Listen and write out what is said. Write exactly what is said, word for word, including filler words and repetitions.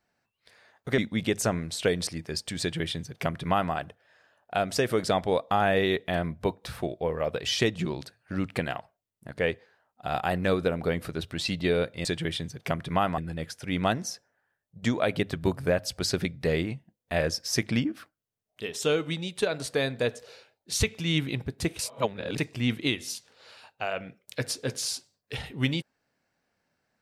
Okay, we get some, strangely, there's two situations that come to my mind. Um, say, for example, I am booked for, or rather scheduled, root canal. Okay, uh, I know that I'm going for this procedure in situations that come to my mind in the next three months. Do I get to book that specific day as sick leave? Yeah, so we need to understand that sick leave in particular, sick leave is, um, it's, it's, we need